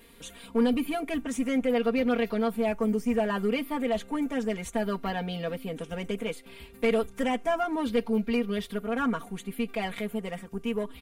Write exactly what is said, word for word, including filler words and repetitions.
Una ambición que el presidente del gobierno reconoce ha conducido a la dureza de las cuentas del Estado para mil novecientos noventa y tres. Pero tratábamos de cumplir nuestro programa, justifica el jefe del Ejecutivo